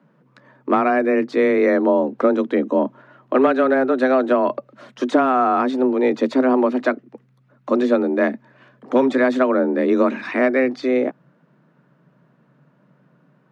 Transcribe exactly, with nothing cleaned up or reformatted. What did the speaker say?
말아야 될지, 예, 뭐, 그런 적도 있고, 얼마 전에도 제가 저, 주차하시는 분이 제 차를 한번 살짝 건드셨는데, 보험 처리 하시라고 그랬는데, 이걸 해야 될지,